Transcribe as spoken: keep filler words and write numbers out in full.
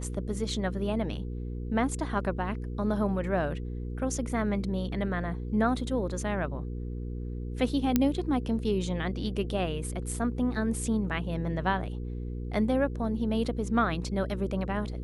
guess the position of the enemy. Master Huckerback, on the homeward road, cross-examined me in a manner not at all desirable, for he had noted my confusion and eager gaze at something unseen by him in the valley, and thereupon he made up his mind to know everything about it.